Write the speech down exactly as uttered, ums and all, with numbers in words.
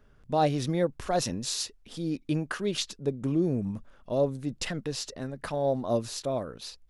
By his mere presence he increased the gloom of the tempest and the calm of stars.